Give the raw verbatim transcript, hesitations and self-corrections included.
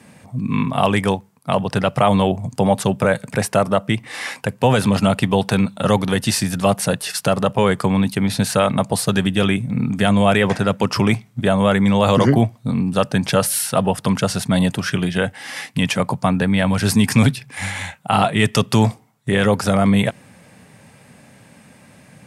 a legal, alebo teda právnou pomocou pre, pre startupy. Tak povedz možno, aký bol ten rok dvetisícdvadsať v startupovej komunite. My sme sa naposledy videli v januári, alebo teda počuli v januári minulého mm-hmm. roku. Za ten čas, alebo v tom čase sme aj netušili, že niečo ako pandémia môže vzniknúť. A je to tu, je rok za nami.